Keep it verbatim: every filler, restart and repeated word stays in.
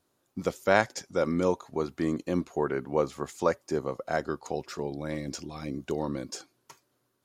The fact that milk was being imported was reflective of agricultural land lying dormant.